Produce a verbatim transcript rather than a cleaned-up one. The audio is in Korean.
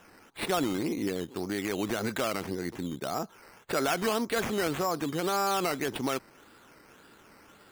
시간이 예, 또 우리에게 오지 않을까라는 생각이 듭니다. 자, 라디오 함께 하시면서 좀 편안하게 주말